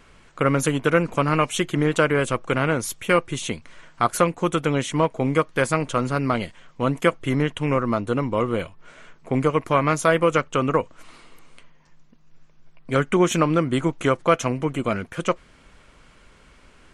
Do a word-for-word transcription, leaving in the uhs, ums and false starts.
그러면서 이들은 권한 없이 기밀 자료에 접근하는 스피어 피싱, 악성 코드 등을 심어 공격 대상 전산망에 원격 비밀 통로를 만드는 멀웨어, 공격을 포함한 사이버 작전으로 열두 곳이 넘는 미국 기업과 정부기관을 표적